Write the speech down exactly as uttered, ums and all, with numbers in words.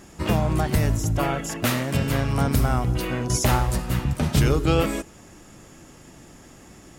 Oh, my head starts spinning and my mouth turns sour. Sugar.